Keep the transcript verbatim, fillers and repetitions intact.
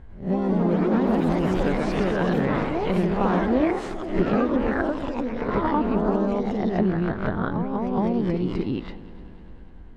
All ready to eat.